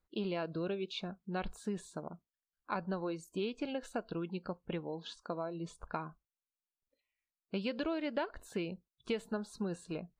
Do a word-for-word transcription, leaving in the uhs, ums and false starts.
Илеодоровича Нарциссова, одного из деятельных сотрудников Приволжского листка. Ядро редакции, в тесном смысле,